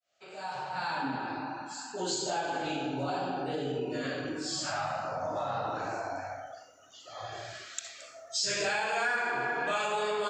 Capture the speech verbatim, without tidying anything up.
Pernikahan Ustaz Ridwan dengan Sawah. Sekarang